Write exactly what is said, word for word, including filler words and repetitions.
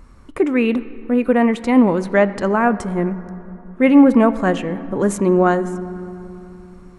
He could read, or he could understand what was read aloud to him. Reading was no pleasure, but listening was.